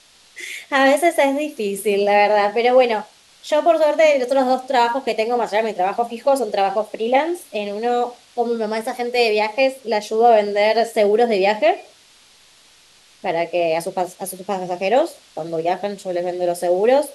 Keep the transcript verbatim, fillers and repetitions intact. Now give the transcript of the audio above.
A veces es difícil, la verdad, pero bueno, yo por suerte los otros dos trabajos que tengo, más allá de mi trabajo fijo, son trabajos freelance. En uno, como mi mamá es agente de viajes, le ayudo a vender seguros de viaje para que a sus, pas- a sus pasajeros, cuando viajan, yo les vendo los seguros.